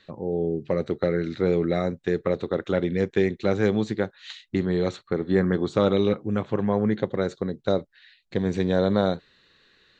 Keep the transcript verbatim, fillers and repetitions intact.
o para tocar el redoblante, para tocar clarinete en clase de música y me iba súper bien. Me gustaba, era la- una forma única para desconectar, que me enseñaran a,